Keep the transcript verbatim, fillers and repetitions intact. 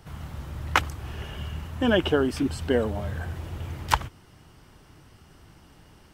And I carry some spare wire.